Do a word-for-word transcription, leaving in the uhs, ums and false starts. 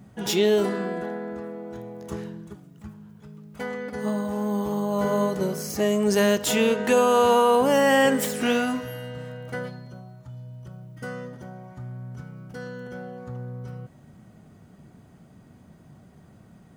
June. All the things that you're going through.